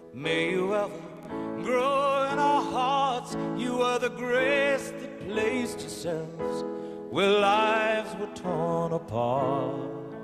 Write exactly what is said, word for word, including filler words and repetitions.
May you ever grow in our hearts. You are the grace that placed yourselves where lives were torn apart.